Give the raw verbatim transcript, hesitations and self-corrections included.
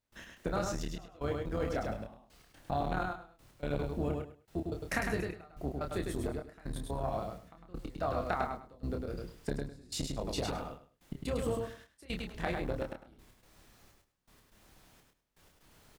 等到时机我会跟各位讲的。好，那呃我我看这个股票最主要看说啊，他们都提到了大股东的这这是七头价了，也就是说这一批台股的